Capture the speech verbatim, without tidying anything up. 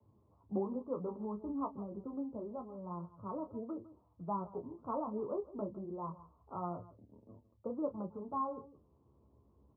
Bốn cái kiểu đồng hồ sinh học này thì Thu Minh thấy rằng là khá là thú vị và cũng khá là hữu ích, bởi vì là uh, cái việc mà chúng ta